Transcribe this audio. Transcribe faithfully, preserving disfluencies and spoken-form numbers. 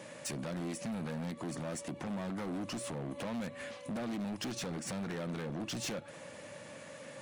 Da li je istina da je neko iz vlasti pomagao i učestvovao u tome? Da li ima učešća Aleksandra i Andreja Vučića?